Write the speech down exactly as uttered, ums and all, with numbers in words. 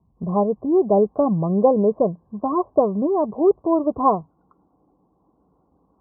भारतीय दल का मंगल मिशन वास्तव में अभूतपूर्व था।